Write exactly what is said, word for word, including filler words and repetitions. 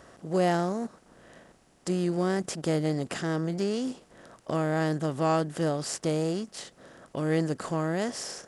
Well, do you want to get in a comedy or on the vaudeville stage or in the chorus?